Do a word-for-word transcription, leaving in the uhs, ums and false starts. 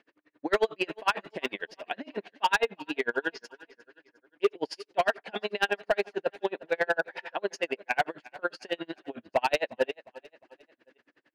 Where will it be in five to ten years? So I think in five years, it will start coming down in price to the point where I would say the average person would buy it, but it,